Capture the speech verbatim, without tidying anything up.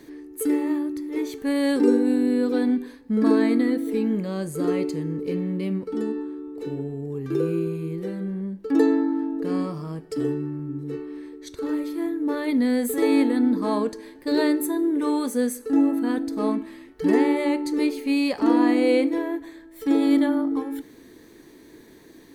Zärtlich berühren meine Fingersaiten in dem Ukulelengarten. Streicheln meine Seelenhaut, grenzenloses Urvertrauen trägt mich wie eine Feder auf